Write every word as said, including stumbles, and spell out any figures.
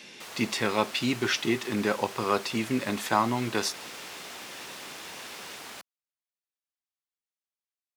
Die Therapie besteht in der operativen Entfernung des